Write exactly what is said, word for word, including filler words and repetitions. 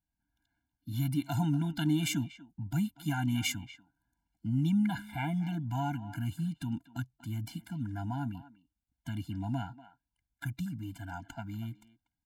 यदि अहं नूतनेषु बैक्यानेषु निम्न हैंडल बार ग्रहीतुम् अत्यधिकं नमामि तर्हि मम कटिवेदना भवेत्।